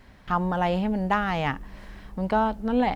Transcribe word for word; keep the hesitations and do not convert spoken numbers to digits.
ทำอะไรให้มันได้อ่ะมันก็นั่นแหละ